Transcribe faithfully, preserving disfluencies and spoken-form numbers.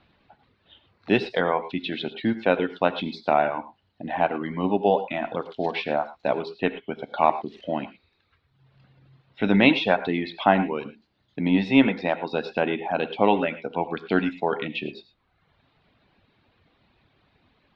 This arrow features a two-feather fletching style and had a removable antler foreshaft that was tipped with a copper point. For the main shaft I used pine wood. The museum examples I studied had a total length of over thirty-four inches.